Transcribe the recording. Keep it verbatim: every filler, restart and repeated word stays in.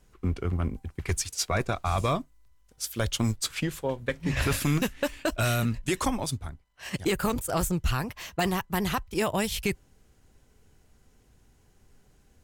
und irgendwann entwickelt sich das weiter, aber das ist vielleicht schon zu viel vorweggegriffen. ähm, wir kommen aus dem Punk. Ja. Ihr kommt aus dem Punk. Wann, wann habt ihr euch ge